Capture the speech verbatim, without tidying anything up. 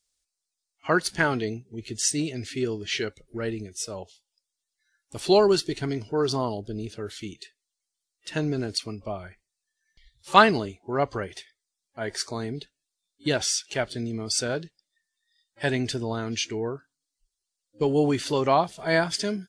Hearts pounding, we could see and feel the ship righting itself. The floor was becoming horizontal beneath our feet. Ten minutes went by. "Finally, we're upright," I exclaimed. "Yes," Captain Nemo said, heading to the lounge door. "But will we float off?" I asked him.